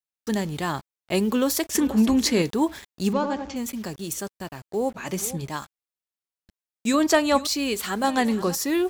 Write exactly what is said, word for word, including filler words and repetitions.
뿐 아니라 앵글로색슨 공동체에도 이와 같은 생각이 있었다라고 말했습니다. 유언장애 없이 사망하는 것을